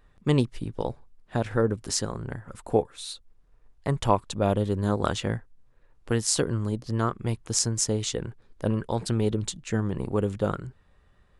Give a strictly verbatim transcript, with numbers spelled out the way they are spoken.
Many people had heard of the cylinder, of course, and talked about it in their leisure, but it certainly did not make the sensation that an ultimatum to Germany would have done.